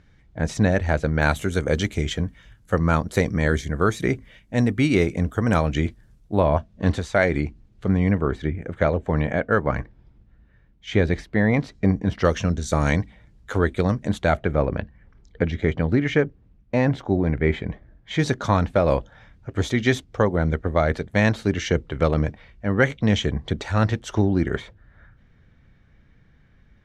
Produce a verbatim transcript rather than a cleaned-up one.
and Sneyd has a Master's of Education from Mount Saint Mary's University and a B A in Criminology, Law, and Society from the University of California at Irvine. She has experience in instructional design, curriculum and staff development, educational leadership, and school innovation. She is a Kahn Fellow, a prestigious program that provides advanced leadership development and recognition to talented school leaders.